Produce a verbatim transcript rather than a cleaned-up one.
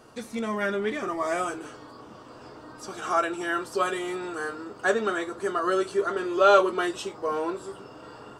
Just, you know, random video in a while, and it's fucking hot in here. I'm sweating, and I think my makeup came out really cute. I'm in love with my cheekbones.